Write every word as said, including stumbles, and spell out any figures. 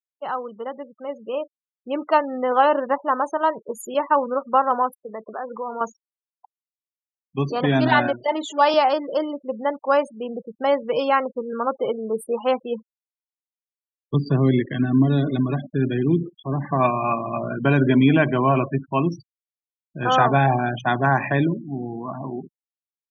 او البلاد اللي بتتميز بايه، يمكن نغير الرحله مثلا السياحه ونروح بره مصر، ما تبقاش جوه مصر. يعني بصي احكي لي عن انا لبنان شويه، ايه ال- إيه اللي في لبنان كويس، بي- بتتميز بايه يعني في المناطق السياحيه فيها؟ بص هقول لك، انا مره لما رحت بيروت بصراحه البلد جميله، جواها لطيف خالص، اه شعبها شعبها حلو و-